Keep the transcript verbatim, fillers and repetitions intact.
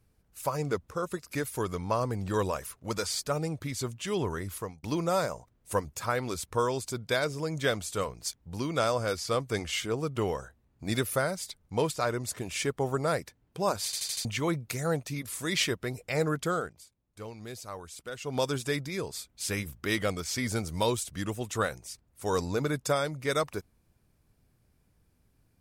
Find the perfect gift for the mom in your life with a stunning piece of jewelry from Blue Nile. From timeless pearls to dazzling gemstones, Blue Nile has something she'll adore. Need it fast? Most items can ship overnight. Plus, enjoy guaranteed free shipping and returns. Don't miss our special Mother's Day deals. Save big on the season's most beautiful trends. For a limited time, get up to